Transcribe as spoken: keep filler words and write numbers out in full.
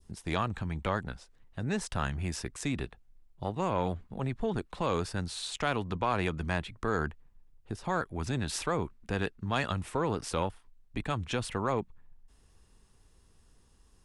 It's the oncoming darkness, and this time he succeeded. Although, when he pulled it close and straddled the body of the magic bird, his heart was in his throat that it might unfurl itself, become just a rope,